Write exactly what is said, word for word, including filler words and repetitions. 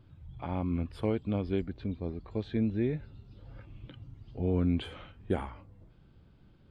am Zeutner See bzw. Krossinensee. Und ja,